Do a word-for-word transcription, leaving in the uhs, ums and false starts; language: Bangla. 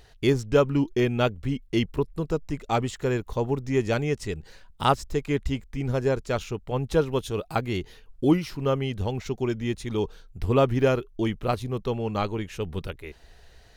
এসডব্লিউএ নাকভি এই প্রত্নতাত্ত্বিক আবিষ্কারের খবর দিয়ে জানিয়েছেন, আজ থেকে ঠিক তিন হাজার চারশো পঞ্চাশ বছর আগে ওই সুনামিই ধ্বংস করে দিয়েছিল ধোলাভিরার ওই প্রাচীনতম নাগরিক সভ্যতাকে